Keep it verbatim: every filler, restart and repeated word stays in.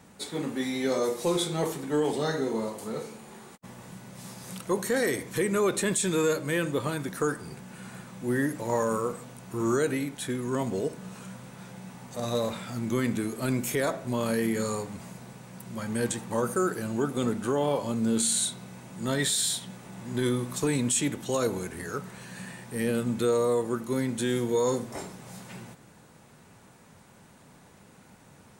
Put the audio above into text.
It's going to be uh, close enough for the girls I go out with. Okay, pay no attention to that man behind the curtain. We are ready to rumble. Uh, I'm going to uncap my uh, my magic marker, and we're going to draw on this nice new clean sheet of plywood here, and uh, we're going to uh,